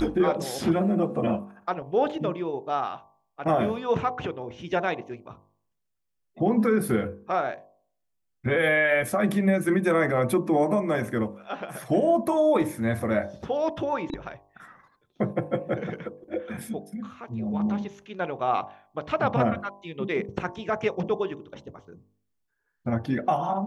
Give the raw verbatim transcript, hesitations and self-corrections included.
いや、知らなかったな。あの文字の量が、あの、はい、ニューヨー白書の比じゃないですよ、今。本当です。はい。えー、最近のやつ見てないからちょっとわかんないですけど、相当多いですね、それ。相当多いですよ、はい。他に私好きなのが、まあ、ただバカなっていうので、はい、先駆け男塾とかしてます。先が、ああ。